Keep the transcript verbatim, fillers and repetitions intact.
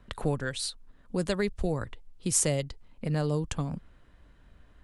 quarters with a report, he said in a low tone.